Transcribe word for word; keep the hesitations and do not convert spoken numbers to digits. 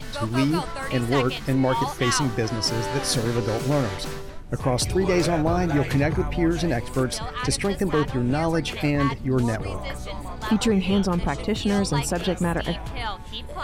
to lead and work in market-facing businesses that serve adult learners. Across three days online, you'll connect with peers and experts to strengthen both your knowledge and your network. Featuring hands-on practitioners and subject matter experts.